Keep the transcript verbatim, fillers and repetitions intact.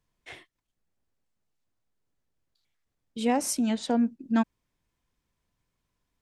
Já sim, eu só não